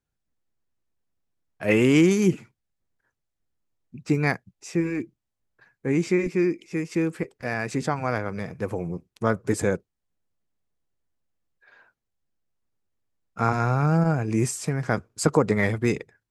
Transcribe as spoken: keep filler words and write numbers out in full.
เอ้ยจริงอ่ะชื่อเอ้ยชื่อชื่อชื่อชื่อเพเอ่อชื่อช่องว่าอะไรครับเนี่ยเดี๋ยวผมว่าไปเสิร์ชอ่าลิสใช่ไหมครับสะกดยังไงครับพี่